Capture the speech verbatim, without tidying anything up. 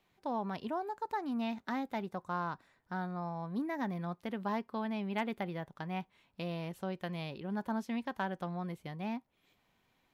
あと、まあ、いろんな方にね、会えたりとか、あの、みんながね、乗ってるバイクをね、見られたりだとかね、えー、そういったね、いろんな楽しみ方あると思うんですよね。